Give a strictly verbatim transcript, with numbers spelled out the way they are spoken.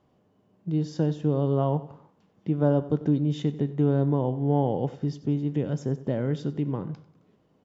these sites will allow developer to initiate the development of more office space if they assess there is a demand